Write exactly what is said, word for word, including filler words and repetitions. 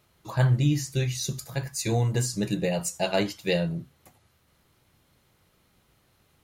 So kann dies durch Subtraktion des Mittelwerts erreicht werden.